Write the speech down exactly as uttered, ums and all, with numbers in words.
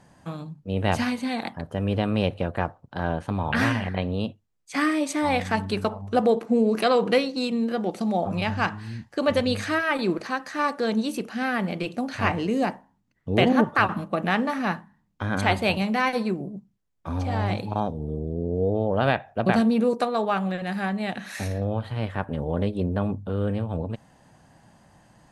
อืมมีแบบใช่ใช่อาจจะมีดาเมจเกี่ยวกับเอ่อสมองอ่ได้อะไรอย่างานี้ใช่ใช่อ๋ค่ะเกี่ยวกับอระบบหูกับระบบได้ยินระบบสมออ๋องเนี้ยค่ะคือมันจะมีค่าอยู่ถ้าค่าเกินยี่สิบห้าเนี่ยเด็กต้องถ่าครับยเลือดโอ้แต่ถ้าครับต่ำกว่านั้นนะคะอ่าอ่าฉายแสครับงยังได้อยู่อ๋อใช่โอ้แล้วแบบแล้วแบบโอ้ถ้ามีลูกต้องระวังเลยนะคะเนี่ย โอ้ใช่ครับเนี่ยโอ้ได้ยินต้องเออเนี่ยผมก็ไม่